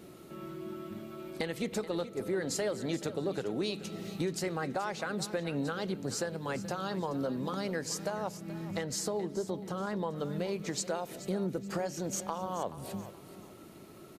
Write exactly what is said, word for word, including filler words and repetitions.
And if you took a look, if you're in sales and you took a look at a week, you'd say, my gosh, I'm spending ninety percent of my time on the minor stuff and so little time on the major stuff in the presence of.